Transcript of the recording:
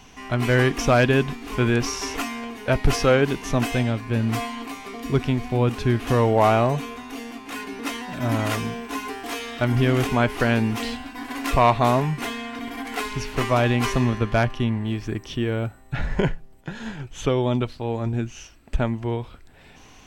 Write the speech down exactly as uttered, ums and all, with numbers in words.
I'm very excited for this episode. It's something I've been looking forward to for a while. Um, I'm here with my friend Paham. He's providing some of the backing music here. So wonderful on his tambour.